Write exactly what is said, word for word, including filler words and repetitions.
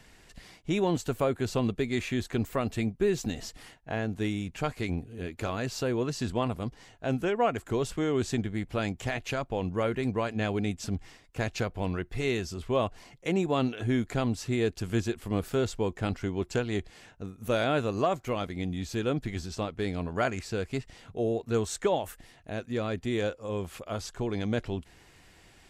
He wants to focus on the big issues confronting business, and the trucking uh, guys say, well, this is one of them. And they're right, of course. We always seem to be playing catch-up on roading. Right now we need some catch-up on repairs as well. Anyone who comes here to visit from a first world country will tell you they either love driving in New Zealand because it's like being on a rally circuit, or they'll scoff at the idea of us calling a metal